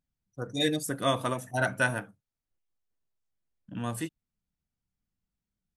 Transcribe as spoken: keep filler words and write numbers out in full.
فتلاقي نفسك اه خلاص حرقتها. ما فيش.